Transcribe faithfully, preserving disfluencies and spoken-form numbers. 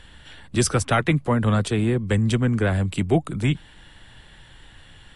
जिसका starting point होना चाहिए बेंजामिन ग्राहम की बुक दी